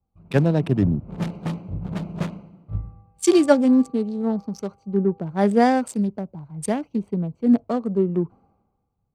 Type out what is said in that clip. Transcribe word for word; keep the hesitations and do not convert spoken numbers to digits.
Canal Académie. Si les organismes vivants sont sortis de l'eau par hasard, ce n'est pas par hasard qu'ils se maintiennent hors de l'eau.